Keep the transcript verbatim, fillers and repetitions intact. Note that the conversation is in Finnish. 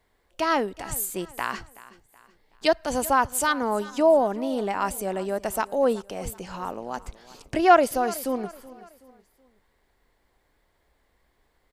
Käytä sitä, jotta sä saat sanoa joo niille asioille, joita sä oikeasti haluat. Priorisoi sun